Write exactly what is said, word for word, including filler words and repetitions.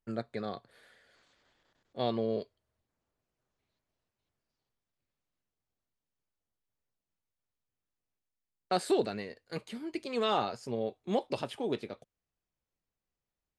なんだっけな。あの、あ、そうだね。基本的には、その、もっと八甲口が